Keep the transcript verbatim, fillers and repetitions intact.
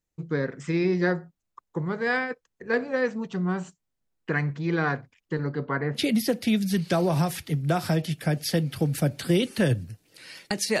Súper, sí, ya, como de, la vida es mucho más tranquila de lo que parece. Welche Initiativen sind dauerhaft im Nachhaltigkeitszentrum vertreten? Als wir